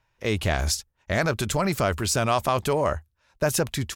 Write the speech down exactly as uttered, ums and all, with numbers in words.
Acast, and up to twenty-five percent off outdoor. That's up to